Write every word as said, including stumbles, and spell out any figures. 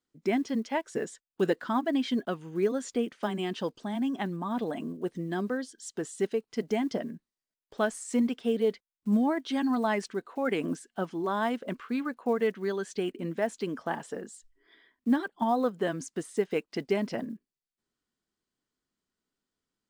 Denton, Texas, with a combination of real estate financial planning and modeling with numbers specific to Denton, plus syndicated, more generalized recordings of live and pre-recorded real estate investing classes, not all of them specific to Denton.